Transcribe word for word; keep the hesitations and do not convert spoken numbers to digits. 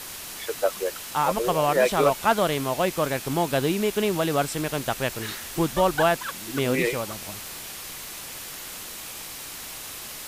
اما قبارش علاقه داریم آقای کارگر که ما گدایی میکنیم ولی ورزش میکنیم تقویت کنیم. فوتبال باید معیاری شود افغان.